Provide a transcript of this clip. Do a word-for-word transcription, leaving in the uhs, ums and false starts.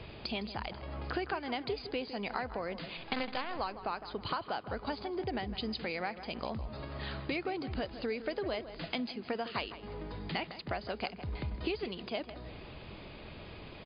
hand side. Click on an empty space on your artboard and a dialog box will pop up requesting the dimensions for your rectangle. We are going to put three for the width and two for the height. Next, press OK. Here's a neat tip.